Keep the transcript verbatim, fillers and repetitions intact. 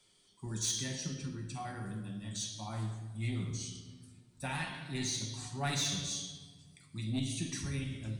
who are scheduled to retire in the next five years. That is a crisis. We need to train